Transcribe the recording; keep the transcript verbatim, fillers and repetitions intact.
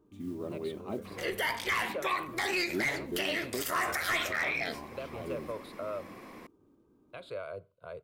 to run away in high power. That being said, folks, um, actually, I, I